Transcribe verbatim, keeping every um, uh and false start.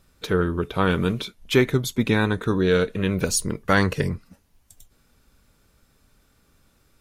Military retirement, Jacobs began a career in investment banking.